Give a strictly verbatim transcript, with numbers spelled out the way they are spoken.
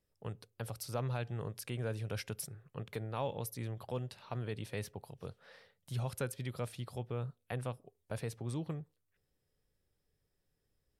und einfach zusammenhalten und uns gegenseitig unterstützen. Und genau aus diesem Grund haben wir die Facebook-Gruppe. Die Hochzeitsvideografie-Gruppe einfach bei Facebook suchen,